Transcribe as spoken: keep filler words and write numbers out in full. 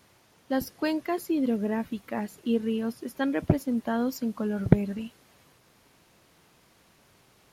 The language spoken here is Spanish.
Las cuencas hidrográficas y ríos están representados en color verde.